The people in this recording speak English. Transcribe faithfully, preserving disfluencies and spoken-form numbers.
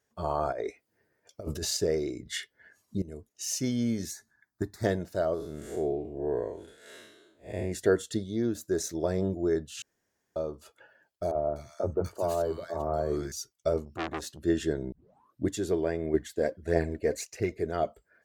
eye of the sage, you know, sees the ten thousand old world. And he starts to use this language of uh, of the five eyes of Buddhist vision, which is a language that then gets taken up